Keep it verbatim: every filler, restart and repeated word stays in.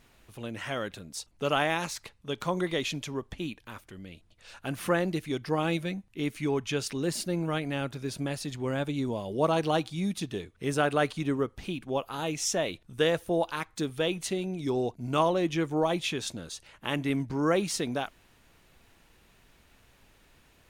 inheritance that I ask the congregation to repeat after me. And friend, if you're driving, if you're just listening right now to this message wherever you are, what I'd like you to do is I'd like you to repeat what I say, therefore activating your knowledge of righteousness and embracing that